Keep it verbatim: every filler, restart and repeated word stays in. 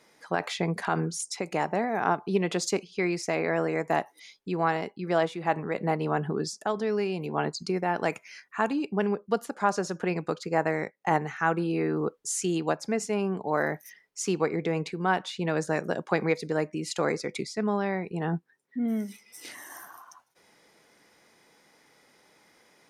collection comes together. Um, you know, just to hear you say earlier that you wanted, you realized you hadn't written anyone who was elderly and you wanted to do that. Like, how do you, when, what's the process of putting a book together, and how do you see what's missing or see what you're doing too much? You know, is that a point where you have to be like, these stories are too similar, you know? Hmm.